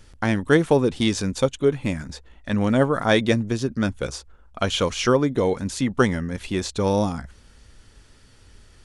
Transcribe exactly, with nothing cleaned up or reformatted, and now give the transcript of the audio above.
I am grateful that he is in such good hands, and whenever I again visit Memphis, I shall surely go and see Brigham if he is still alive.